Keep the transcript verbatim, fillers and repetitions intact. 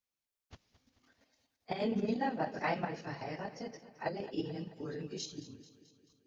Anne Miller war dreimal verheiratet, alle Ehen wurden geschieden.